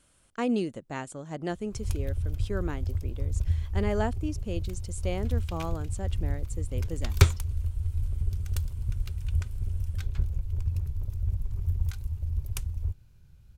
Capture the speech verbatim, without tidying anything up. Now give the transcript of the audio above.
I knew that Basil had nothing to fear from pure-minded readers, and I left these pages to stand or fall on such merits as they possessed.